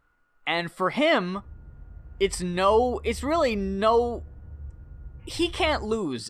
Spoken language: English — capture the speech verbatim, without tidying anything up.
And for him, it's no, it's really no, he can't lose